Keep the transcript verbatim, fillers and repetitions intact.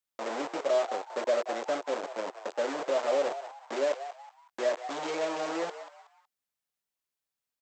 de mucho trabajo, se caracterizan por, por, por ser muy trabajadores. Mira, que aquí llegan ellos